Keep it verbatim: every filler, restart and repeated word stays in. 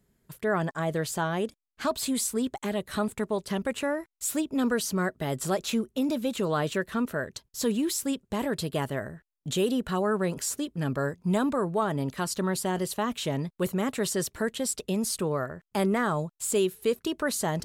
After on either side helps you sleep at a comfortable temperature. Sleep Number Smart Beds let you individualize your comfort so you sleep better together. J D Power ranks Sleep Number number one in customer satisfaction with mattresses purchased in-store. And now, save fifty percent